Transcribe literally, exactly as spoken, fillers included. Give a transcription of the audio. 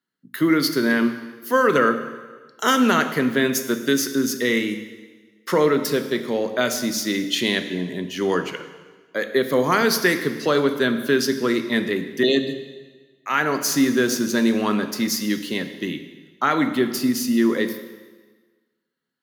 Kudos to them. Further, I'm not convinced that this is a prototypical S E C champion in Georgia. If Ohio State could play with them physically, and they did, I don't see this as anyone that T C U can't beat. I would give T C U a